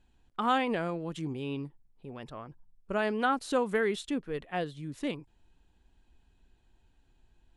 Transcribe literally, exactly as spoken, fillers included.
I know what you mean, he went on, but I am not so very stupid as you think.